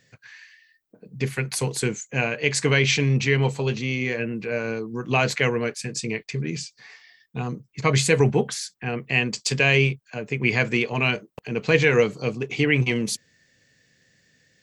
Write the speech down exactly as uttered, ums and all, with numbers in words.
different sorts of uh, excavation, geomorphology, and uh, large-scale remote sensing activities. Um, he's published several books, um, and today I think we have the honour and the pleasure of, of hearing him